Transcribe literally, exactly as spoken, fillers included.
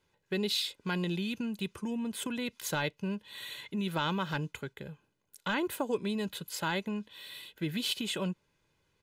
wenn ich meine Lieben, die Blumen zu Lebzeiten, in die warme Hand drücke. Einfach um ihnen zu zeigen, wie wichtig und